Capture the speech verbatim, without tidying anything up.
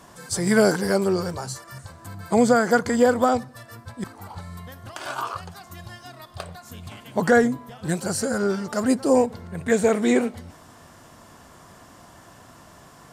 seguir agregando lo demás. Vamos a dejar que hierva. Ok, mientras el cabrito empieza a hervir,